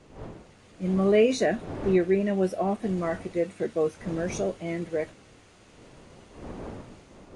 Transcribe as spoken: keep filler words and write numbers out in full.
In Malaysia, the arena was often marketed for both commercial and recreational use.